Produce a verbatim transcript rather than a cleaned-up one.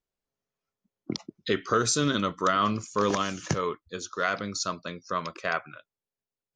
A person in a brown furlined coat is grabbing something from a cabinet.